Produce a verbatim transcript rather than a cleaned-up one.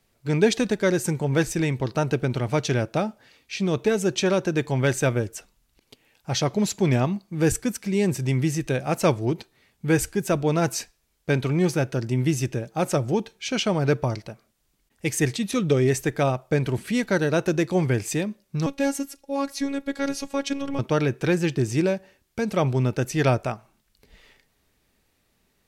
Gândește-te care sunt conversiile importante pentru afacerea ta și notează ce rate de conversie aveți. Așa cum spuneam, vezi câți clienți din vizite ați avut, vezi câți abonați pentru newsletter din vizite ați avut și așa mai departe. Exercițiul doi este ca, pentru fiecare rată de conversie, notează-ți o acțiune pe care să o faci în următoarele treizeci de zile pentru a îmbunătăți rata.